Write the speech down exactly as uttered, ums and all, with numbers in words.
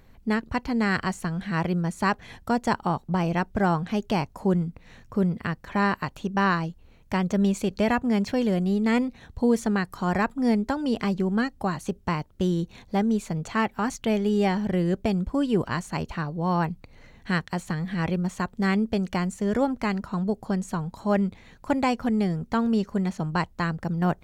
นักพัฒนาอสังหาริมทรัพย์ก็จะออกใบรับรองให้แก่คุณคุณอัคราอธิบายการจะมีสิทธิ์ได้รับเงินช่วยเหลือนี้นั้นผู้สมัครขอรับเงินต้องมีอายุมากกว่าสิบแปดปีและมีสัญชาติออสเตรเลียหรือเป็นผู้อยู่อาศัยถาวรหากอสังหาริมทรัพย์นั้นเป็นการซื้อร่วมกันของบุคคลสองคนคนใดคนหนึ่งต้องมีคุณสมบัติตามกำหนด